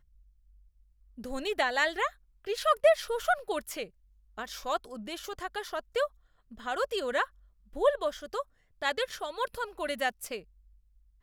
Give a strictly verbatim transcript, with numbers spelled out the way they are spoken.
ধনী দালালরা কৃষকদের শোষণ করছে আর সৎ উদ্দেশ্য থাকা সত্ত্বেও ভারতীয়রা ভুলবশত তাদের সমর্থন করে যাচ্ছে।